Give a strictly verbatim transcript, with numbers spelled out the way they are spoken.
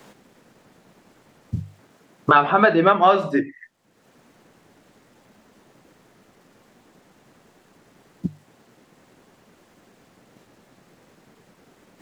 مع محمد امام قصدي.